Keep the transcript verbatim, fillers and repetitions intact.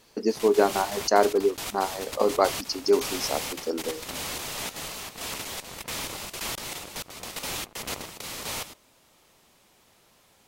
बजे सो जाना है, चार बजे उठना है और बाकी चीजें उसी हिसाब से चल रही हैं।